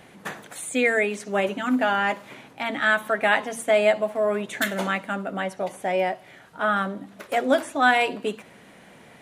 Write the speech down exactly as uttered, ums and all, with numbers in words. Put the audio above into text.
series, Waiting on God, and I forgot to say it before we turn the mic on, but might as well say it. Um, it looks like because